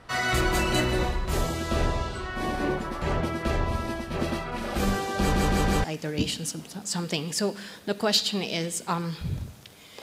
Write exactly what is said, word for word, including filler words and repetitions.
Iterations of something. So the question is, um,